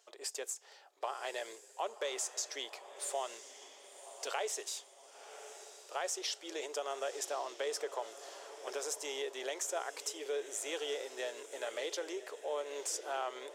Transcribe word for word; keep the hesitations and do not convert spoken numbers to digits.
und ist jetzt bei einem On-Base-Streak von dreißig. dreißig Spiele hintereinander ist er on Base gekommen. Und das ist die, die längste aktive Serie in, den, in der Major League. Und ähm,